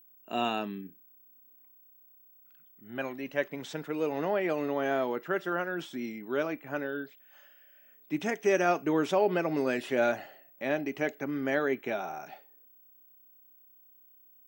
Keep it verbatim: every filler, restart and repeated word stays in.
Um, metal detecting Central Illinois, Illinois, Iowa treasure hunters, the relic hunters, detected outdoors all metal militia, and Detect America.